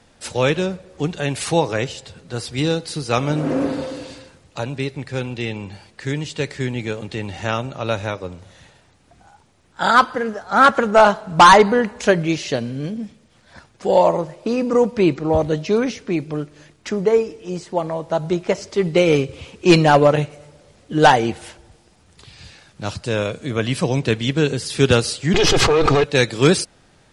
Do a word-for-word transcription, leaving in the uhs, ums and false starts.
Freude und ein Vorrecht, dass wir zusammen anbeten können den König der Könige und den Herrn aller Herren. After, after the Bible tradition, for Hebrew people or the Jewish people, today is one of the biggest day in our life. Nach der Überlieferung der Bibel ist für das jüdische Volk heute der größte